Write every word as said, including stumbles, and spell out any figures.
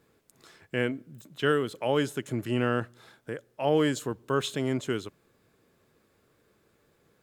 And Jerry was always the convener. They always were bursting into his